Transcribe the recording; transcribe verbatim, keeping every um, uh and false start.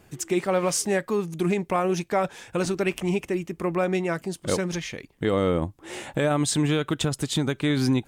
Vždycky ale vlastně jako v druhém plánu říká, hele, jsou tady knihy, které ty problémy nějakým způsobem řešejí. Jo, jo, jo. Já myslím, že jako částečně taky vznik